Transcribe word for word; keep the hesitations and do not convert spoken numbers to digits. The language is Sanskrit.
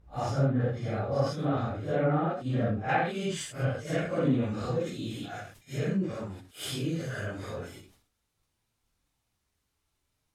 असङ्गत्या वस्तुनः वितरणात् इदं पैकेज् प्रत्यर्पणीयं भवति इति अत्यन्तं खेदकरं भवति।